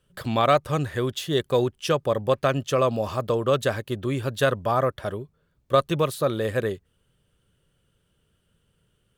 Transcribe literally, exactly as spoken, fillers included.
marathon ହେଉଛି ଏକ ଉଚ୍ଚ ପର୍ବତାଞ୍ଚଳ ମହାଦୌଡ଼ ଯାହାକି ଦୁଇହଜାର ବାର ଠାରୁ ପ୍ରତିବର୍ଷ ଲେହରେ